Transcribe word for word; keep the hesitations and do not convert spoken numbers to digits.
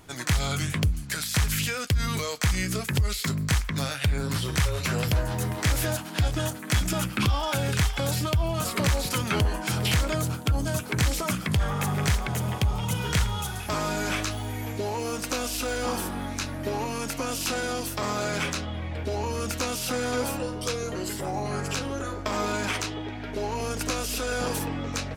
anybody, 'cause if you do, I'll be the first to put my hands around you. If you had nothing to hide, there's no one supposed to know. Should've known that was a I want myself, want myself, I want myself, I want myself.